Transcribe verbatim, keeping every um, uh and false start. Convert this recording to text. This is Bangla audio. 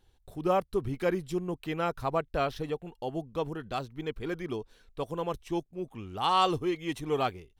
ক্ষুধার্ত ভিখারীর জন্য কেনা খাবারটা সে যখন অবজ্ঞাভরে ডাস্টবিনে ফেলে দিল, তখন আমার চোখ মুখ লাল হয়ে গিয়েছিল রাগে।